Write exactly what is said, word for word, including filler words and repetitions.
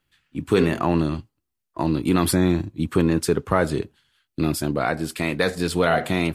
you putting it on the, on the, you know what I'm saying? You putting it into the project, you know what I'm saying? But I just can't, that's just where I came